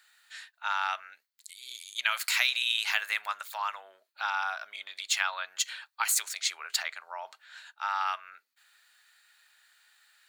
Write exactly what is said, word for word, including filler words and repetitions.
Um, you know, if Katie had then won the final uh, immunity challenge, I still think she would have taken Rob. Um,